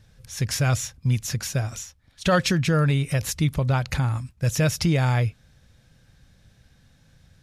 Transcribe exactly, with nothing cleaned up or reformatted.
Success meets success. Start your journey at stifel dot com. That's S T I